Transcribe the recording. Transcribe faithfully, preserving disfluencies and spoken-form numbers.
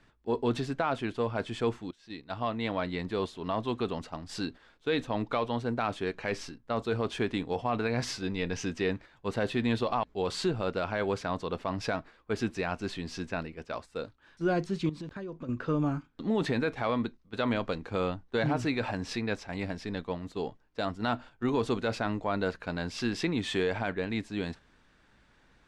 我我其实大学的时候还去修辅系，然后念完研究所，然后做各种尝试，所以从高中升大学开始，到最后确定，我花了大概十年的时间，我才确定说啊，我适合的还有我想要走的方向会是职涯咨询师这样的一个角色。职涯咨询师他有本科吗？目前在台湾比较没有本科，对，它是一个很新的产业，很新的工作这样子。那如果说比较相关的，可能是心理学和人力资源。